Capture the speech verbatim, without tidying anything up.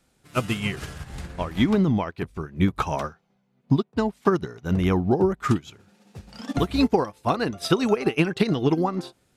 of the year. Are you in the market for a new car? Look no further than the Aurora Cruiser. Looking for a fun and silly way to entertain the little ones?